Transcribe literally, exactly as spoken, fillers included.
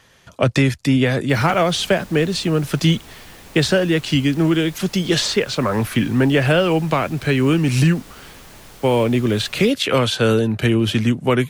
Og det, det, jeg, jeg har da også svært med det, Simon, fordi jeg sad lige og kiggede. Nu er det jo ikke, fordi jeg ser så mange film, men jeg havde åbenbart en periode i mit liv, hvor Nicolas Cage også havde en periode i sit liv, hvor det